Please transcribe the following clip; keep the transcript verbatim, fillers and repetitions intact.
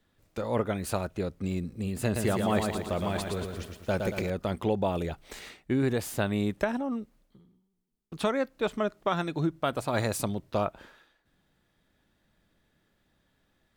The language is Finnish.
organisaatiot, niin, niin sen, sen sijaan maistuu tai maistuu, jos pystytään tekemään jotain globaalia yhdessä, niin tämähän on, sori, että jos mä nyt vähän niin kuin hyppään tässä aiheessa, mutta